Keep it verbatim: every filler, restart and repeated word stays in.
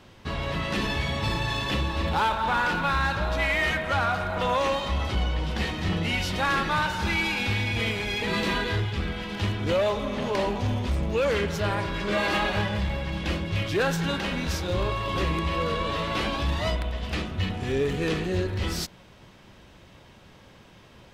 I find my teardrops flow each time I see those words I cry. Just a piece of paper. It's